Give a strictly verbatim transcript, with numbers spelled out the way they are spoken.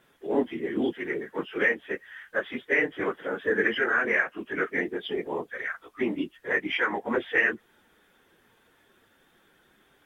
utili, utili le consulenze, l'assistenza, oltre alla sede regionale, a tutte le organizzazioni di volontariato. Quindi eh, diciamo come sempre